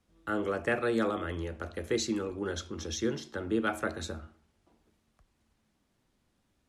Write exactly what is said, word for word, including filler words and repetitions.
Anglaterra i Alemanya perquè fessin algunes concessions també va fracassar.